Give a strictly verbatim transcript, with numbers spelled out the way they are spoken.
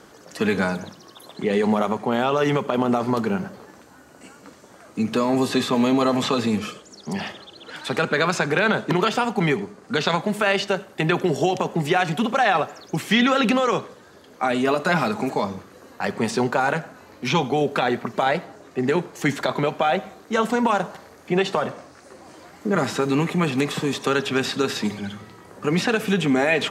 Tô ligado. E aí eu morava com ela e meu pai mandava uma grana. Então você e sua mãe moravam sozinhos? É. Só que ela pegava essa grana e não gastava comigo. Gastava com festa, entendeu? Com roupa, com viagem, tudo pra ela. O filho ela ignorou. Aí ela tá errada, concordo. Aí conheceu um cara, jogou o Caio pro pai, entendeu? Fui ficar com meu pai e ela foi embora. Fim da história. Engraçado, eu nunca imaginei que sua história tivesse sido assim, cara. Pra mim você era filho de médico,